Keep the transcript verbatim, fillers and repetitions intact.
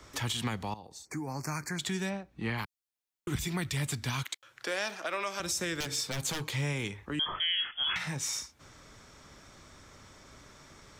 touches my balls. Do all doctors do that? Yeah. I think my dad's a doctor. Dad, I don't know how to say this. That's okay. Are you... Yes.